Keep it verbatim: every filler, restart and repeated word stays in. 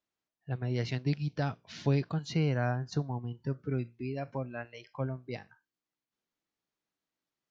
La mediación de quita fue considerada en su momento prohibida por la ley colombiana.